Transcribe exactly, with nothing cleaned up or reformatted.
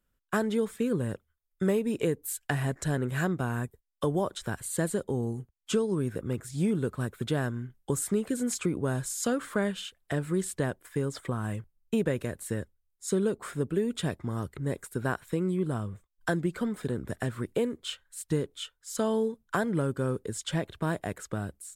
And you'll feel it. Maybe it's a head-turning handbag, a watch that says it all, jewelry that makes you look like the gem, or sneakers and streetwear so fresh every step feels fly. eBay gets it. So look for the blue check mark next to that thing you love and be confident that every inch, stitch, sole, and logo is checked by experts.